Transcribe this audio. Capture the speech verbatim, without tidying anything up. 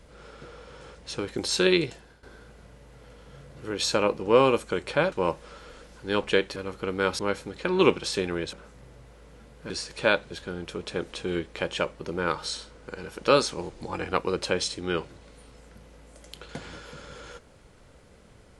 So we can see I've already set up the world. I've got a cat, well, and the object, and I've got a mouse away from the cat. A little bit of scenery as well. As the cat is going to attempt to catch up with the mouse, and if it does, well, it might end up with a tasty meal.